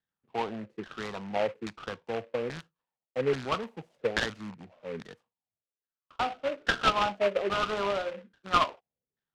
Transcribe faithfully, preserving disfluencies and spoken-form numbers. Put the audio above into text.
important to create a multi-crypto fund? And then what is the strategy behind it? I think the one says, although they were, you know,